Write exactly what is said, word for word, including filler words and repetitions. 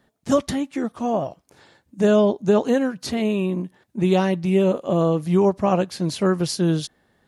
they'll take your call. They'll they'll entertain the idea of your products and services